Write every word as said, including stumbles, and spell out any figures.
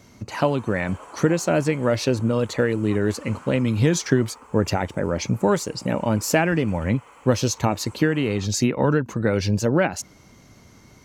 a telegram criticizing Russia's military leaders and claiming his troops were attacked by Russian forces. Now, on Saturday morning, Russia's top security agency ordered Prigozhin's arrest.